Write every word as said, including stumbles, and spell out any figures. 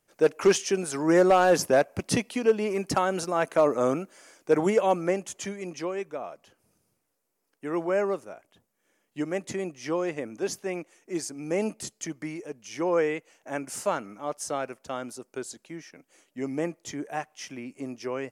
that Christians realize that, particularly in times like our own, that we are meant to enjoy God. You're aware of that. You're meant to enjoy Him. This thing is meant to be a joy and fun outside of times of persecution. You're meant to actually enjoy